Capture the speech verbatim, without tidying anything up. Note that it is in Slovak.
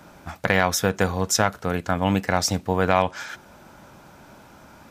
prejav svätého Otca, ktorý tam veľmi krásne povedal: